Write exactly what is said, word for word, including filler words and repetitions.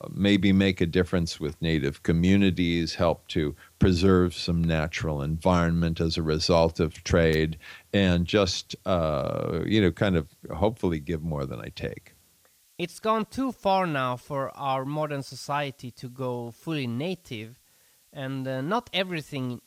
maybe make a difference with native communities, help to preserve some natural environment as a result of trade, and just, uh, you know, kind of hopefully give more than I take. It's gone too far now for our modern society to go fully native, and uh, not everything